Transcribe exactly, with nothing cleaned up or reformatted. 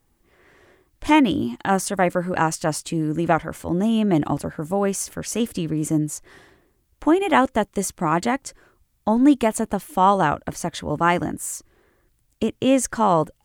Penny, a survivor who asked us to leave out her full name and alter her voice for safety reasons, pointed out that this project only gets at the fallout of sexual violence. It is called